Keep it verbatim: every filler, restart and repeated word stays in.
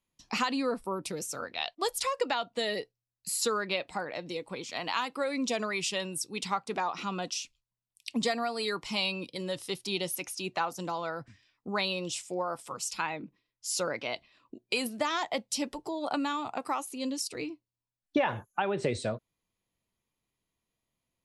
how do you refer to a surrogate? Let's talk about the surrogate part of the equation. At Growing Generations, we talked about how much generally you're paying in the fifty thousand dollars to sixty thousand dollars range for a first-time surrogate. Is that a typical amount across the industry? Yeah, I would say so.